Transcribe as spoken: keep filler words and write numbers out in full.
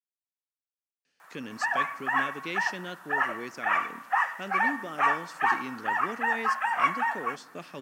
Inspector of Navigation at Waterways Ireland, and the new bylaws for the inland waterways and, of course, the House